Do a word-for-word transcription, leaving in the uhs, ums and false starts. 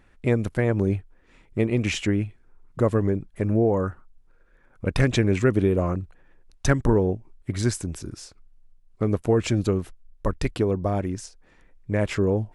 and the family, and industry, government, and war, attention is riveted on temporal existences, on the fortunes of particular bodies, natural